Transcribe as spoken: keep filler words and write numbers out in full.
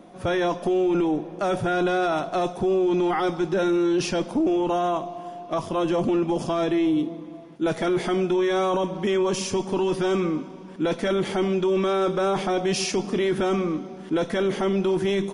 فيقول أفلا أكون عبدا شكورا. أخرجه البخاري. لك الحمد يا ربي والشكر ثم، لك الحمد ما باح بالشكر فم، لك الحمد في